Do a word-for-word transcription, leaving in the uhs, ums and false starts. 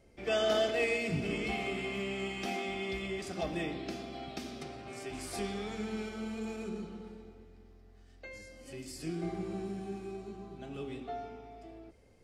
Sa 겁니 Jésus Jésus nang lawin